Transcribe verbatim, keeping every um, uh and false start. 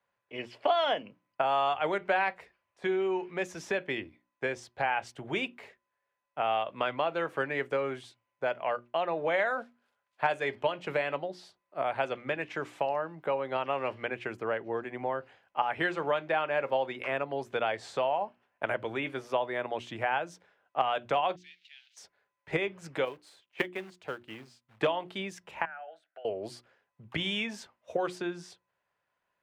is fun. Uh, I went back to Mississippi this past week. Uh, my mother, for any of those that are unaware, has a bunch of animals, uh, has a miniature farm going on. I don't know if miniature is the right word anymore. Uh, here's a rundown, Ed, of all the animals that I saw, and I believe this is all the animals she has. Uh, dogs and cats, pigs, goats, chickens, turkeys, donkeys, cows, bulls, bees, horses,